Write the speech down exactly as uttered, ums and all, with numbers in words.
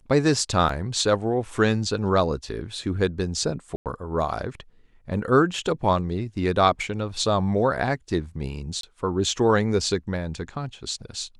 By this time, several friends and relatives who had been sent for arrived, and urged upon me the adoption of some more active means for restoring the sick man to consciousness.